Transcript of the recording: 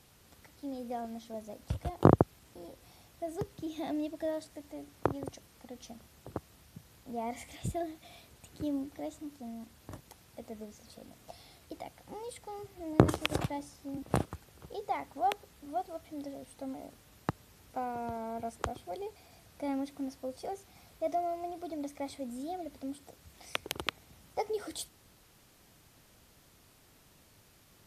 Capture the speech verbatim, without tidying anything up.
Такими сделаны швазетчика. И зубки. А мне показалось, что это девочек. Короче, я раскрасила таким красненьким. Это для исключения. Итак, мышку раскрасим. Итак, вот, вот, в общем-то, что мы раскрашивали. Такая мышка у нас получилась. Я думаю, мы не будем раскрашивать землю, потому что так не хочется.